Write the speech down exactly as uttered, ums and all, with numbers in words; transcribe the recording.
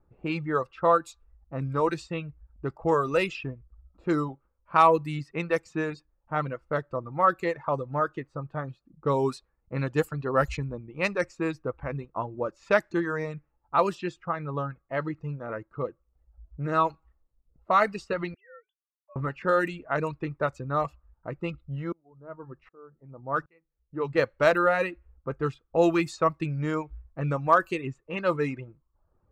behavior of charts and noticing the correlation to how these indexes have an effect on the market, how the market sometimes goes in a different direction than the indexes, depending on what sector you're in. I was just trying to learn everything that I could. Now, five to seven years of maturity, I don't think that's enough. I think you will never mature in the market. You'll get better at it, but there's always something new, and the market is innovating